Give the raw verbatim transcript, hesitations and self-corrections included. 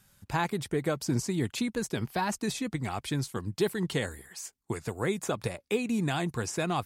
Package pickups and see your cheapest and fastest shipping options from different carriers. With rates up to eighty-nine percent off